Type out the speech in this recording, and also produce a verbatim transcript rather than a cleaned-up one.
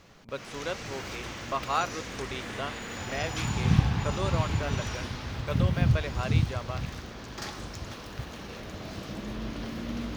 ਬਦਸੂਰਤ ਹੋ ਕੇ ਬਹਾਰ ਰੁੱਤ ਉਡੀਕਦਾ ਮੈਂ ਵੀ ਕਿ ਕਦੋਂ ਰੌਣਕਾਂ ਲੱਗਣ, ਕਦੋਂ ਮੈਂ ਬਲਿਹਾਰੀ ਜਾਵਾਂ।